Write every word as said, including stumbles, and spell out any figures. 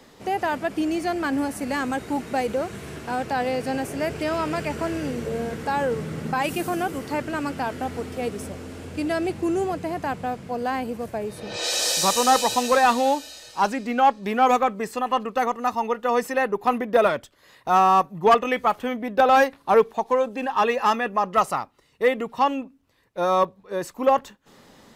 তে তাৰপৰা তিনিজন মানুহ আছিলে আমাৰ কুক বাইদেউ আৰু তাৰে এজন আছিলে তেওঁ আমাক এখন তাৰ বাইক এখনত উঠাই পেলাই আমাক তাৰপৰা পঠিয়াই দিছে কিন্তু আমি কোনো মতেহে তাৰপৰা পলাই আহিব পাৰিছোঁ ঘটনাৰ প্ৰসংগলৈ আহোঁ আজি দিনত দিনৰ ভাগত বিশ্বনাথত দুটা ঘটনা সংঘটিত হৈছিলে দুখন বিদ্যালয়ত গোৱালতলী প্ৰাথমিক বিদ্যালয় আৰু ফখৰুদ্দিন আলী আহমেদ মাদ্ৰাছা এই দুখন স্কুলত